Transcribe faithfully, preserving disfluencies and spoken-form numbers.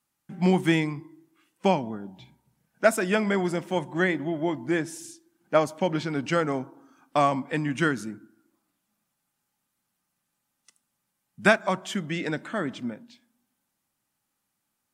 moving forward. That's a young man who was in fourth grade who wrote this, that was published in a journal um, in New Jersey. That ought to be an encouragement